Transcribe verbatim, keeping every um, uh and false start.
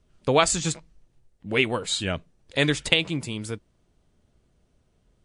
The West is just way worse. Yeah. And there's tanking teams that